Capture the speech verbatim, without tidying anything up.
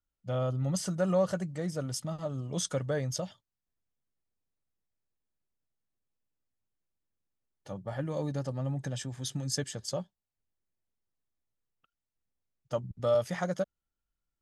ده الممثل ده اللي هو خد الجايزة اللي اسمها الأوسكار، باين صح؟ طب حلو قوي ده. طب انا ممكن اشوفه، اسمه انسبشن صح؟ طب آه، في حاجة تانية؟